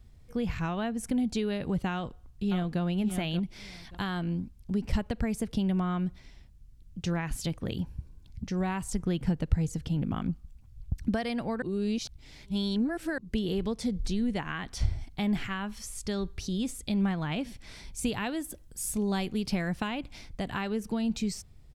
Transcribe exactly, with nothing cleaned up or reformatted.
how I was going to do it without, you know, oh, going insane. Yeah, go, yeah, go. Um, we cut the price of Kingdom Mom drastically, drastically cut the price of Kingdom Mom. But in order to be able to do that and have still peace in my life, see, I was slightly terrified that I was going to